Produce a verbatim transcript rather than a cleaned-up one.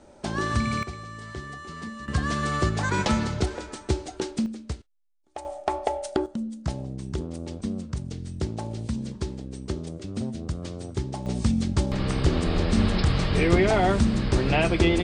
Here we are. We're navigating